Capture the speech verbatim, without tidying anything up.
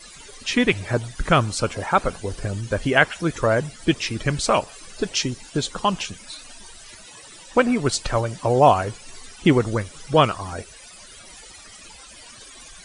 Cheating had become such a habit with him that he actually tried to cheat himself, to cheat his conscience. When he was telling a lie, he would wink one eye.